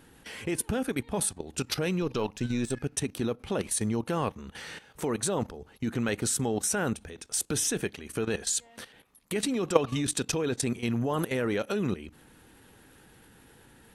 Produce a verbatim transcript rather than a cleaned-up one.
It's perfectly possible to train your dog to use a particular place in your garden. For example, you can make a small sand pit specifically for this. Getting your dog used to toileting in one area only